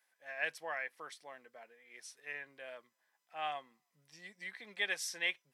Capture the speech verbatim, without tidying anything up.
That's where I first learned about it, Ace. And um, um, you, you can get a snake